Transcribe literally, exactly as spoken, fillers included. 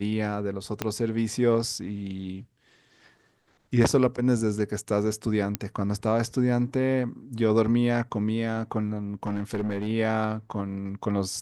día, de los otros servicios y, y eso lo aprendes desde que estás de estudiante. Cuando estaba estudiante, yo dormía, comía con, con la enfermería, con, con los